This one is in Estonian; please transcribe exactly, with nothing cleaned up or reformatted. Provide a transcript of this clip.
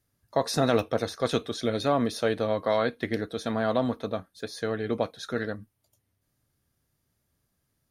Kaks nädalat pärast kasutusloa saamist sai ta aga ettekirjutuse maja lammutada, sest see oli lubatust kõrgem.